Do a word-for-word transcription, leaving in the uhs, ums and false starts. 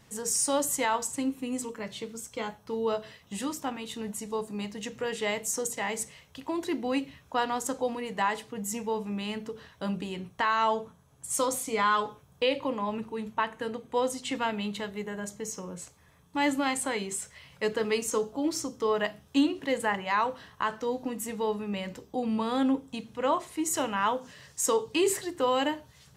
social sem fins lucrativos que atua justamente no desenvolvimento de projetos sociais que contribuem com a nossa comunidade para o desenvolvimento ambiental, social, econômico, impactando positivamente a vida das pessoas. Mas não é só isso. Eu também sou consultora empresarial, atuo com desenvolvimento humano e profissional, sou escritora